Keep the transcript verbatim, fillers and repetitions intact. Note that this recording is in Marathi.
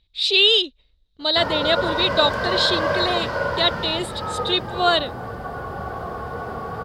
शी! मला देण्यापूर्वी डॉक्टर शिंकले त्या टेस्ट स्ट्रिपवर.